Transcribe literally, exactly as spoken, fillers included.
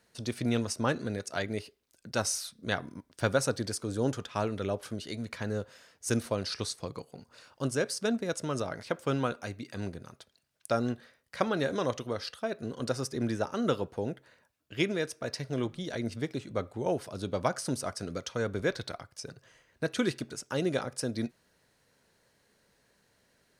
zu definieren, was meint man jetzt eigentlich, das ja, verwässert die Diskussion total und erlaubt für mich irgendwie keine sinnvollen Schlussfolgerungen. Und selbst wenn wir jetzt mal sagen, ich habe vorhin mal I B M genannt, dann kann man ja immer noch darüber streiten, und das ist eben dieser andere Punkt, reden wir jetzt bei Technologie eigentlich wirklich über Growth, also über Wachstumsaktien, über teuer bewertete Aktien. Natürlich gibt es einige Aktien, die